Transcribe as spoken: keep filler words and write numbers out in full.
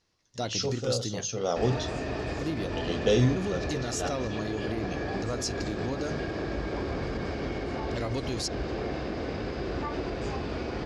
Так, а теперь Chauffeurs sont простыня. sur la route Привет. et les bahuts Ну вот doivent и être настало larges. мое время. двадцать три года. Работаю в